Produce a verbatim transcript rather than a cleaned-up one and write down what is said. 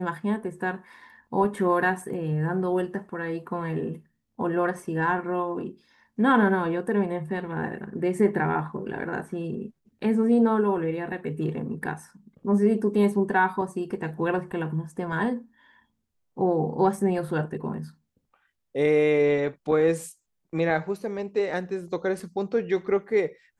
Imagínate estar ocho horas eh, dando vueltas por ahí con el olor a cigarro y... No, no, no, yo terminé enferma de, de ese trabajo, la verdad, sí. Eso sí, no lo volvería a repetir en mi caso. No sé si tú tienes un trabajo así que te acuerdas que lo pasaste mal o, o has tenido suerte con eso. Eh, pues mira, justamente antes de tocar ese punto, yo creo que